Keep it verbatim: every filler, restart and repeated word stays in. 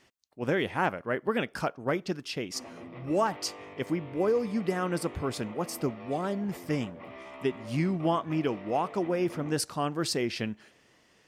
Well, there you have it, right? We're going to cut right to the chase. What, if we boil you down as a person, what's the one thing that you want me to walk away from this conversation